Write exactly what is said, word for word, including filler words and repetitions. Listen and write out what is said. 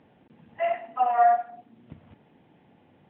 X bar